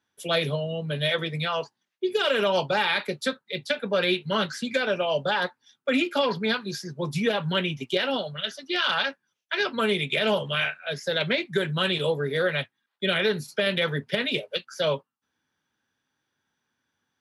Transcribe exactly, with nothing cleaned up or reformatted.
flight home and everything else. He got it all back. It took it took about eight months. He got it all back. But he calls me up and he says, well, do you have money to get home? And I said, yeah, I, I got money to get home. I, I said, I made good money over here, and I, you know, I didn't spend every penny of it. So